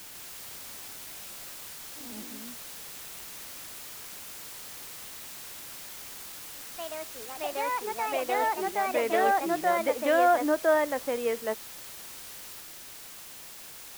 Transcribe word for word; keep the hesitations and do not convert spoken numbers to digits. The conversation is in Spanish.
Pero sí, pero no todas las series las